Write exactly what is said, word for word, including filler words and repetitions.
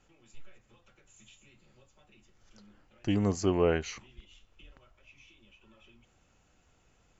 ты называешь